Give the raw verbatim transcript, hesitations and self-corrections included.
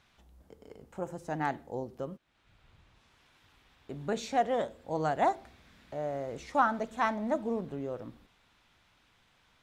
profesyonel oldum. Başarı olarak şu anda kendimle gurur duyuyorum.